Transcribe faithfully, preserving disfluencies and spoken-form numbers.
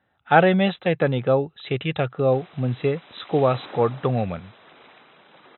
RMS टाइटानिकआव सेथि थाखोआव मोनसे स्क्वाश क'र्ट दङमोन।